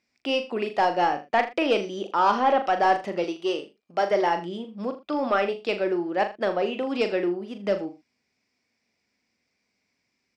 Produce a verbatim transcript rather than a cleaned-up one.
ಕ್ಕೆ ಕುಳಿತಾಗ ತಟ್ಟೆಯಲ್ಲಿ ಆಹಾರ ಪದಾರ್ಥಗಳಿಗೆ ಬದಲಾಗಿ ಮುತ್ತು ಮಾಣಿಕ್ಯಗಳು ರತ್ನ ವೈಡೂರ್ಯಗಳು ಇದ್ದವು.